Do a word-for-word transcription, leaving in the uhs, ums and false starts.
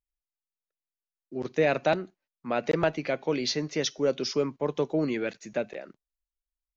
Urte hartan, matematikako lizentzia eskuratu zuen Portoko Unibertsitatean.